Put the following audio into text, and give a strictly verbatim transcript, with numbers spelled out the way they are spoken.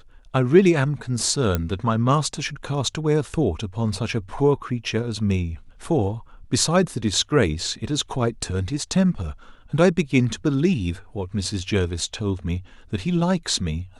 I really am concerned that my master should cast away a thought upon such a poor creature as me, for, besides the disgrace, it has quite turned his temper, and I begin to believe what Missus Jervis told me, that he likes me,